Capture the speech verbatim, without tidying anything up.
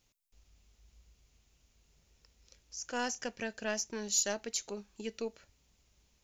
сказка про красную шапочку ютуб